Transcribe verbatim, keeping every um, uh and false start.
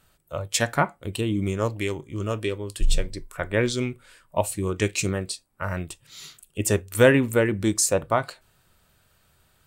uh, checker. Okay, you may not be able, you will not be able to check the plagiarism of your document, and it's a very very big setback.